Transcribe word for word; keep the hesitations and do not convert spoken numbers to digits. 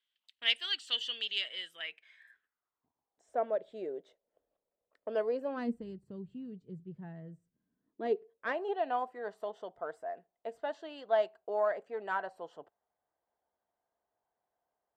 And I feel like social media is, like, somewhat huge. And the reason why I say it's so huge is because, like, I need to know if you're a social person, especially, like, or if you're not a social person.